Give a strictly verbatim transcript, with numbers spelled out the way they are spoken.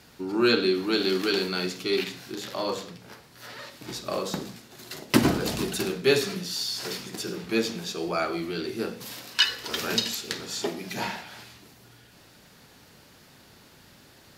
Really, really, really nice case. This is awesome. It's awesome. Let's get to the business. Let's get to the business of why we really here. All right, so let's see what we got.